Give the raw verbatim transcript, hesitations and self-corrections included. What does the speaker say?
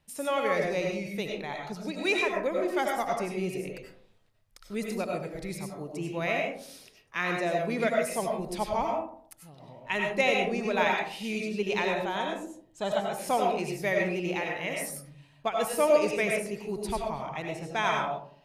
scenarios where you think that, because we, we had, when we first started doing music, we used to work with a producer called D-Boy, and uh, we wrote a song called Topper, and then we were like huge Lily Allen fans, so it's like the song is very Lily Allen-esque, but the song is basically called Topper, and it's about